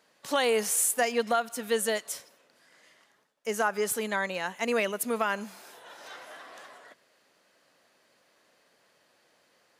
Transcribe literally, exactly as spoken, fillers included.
place that you'd love to visit is obviously Narnia. Anyway, let's move on.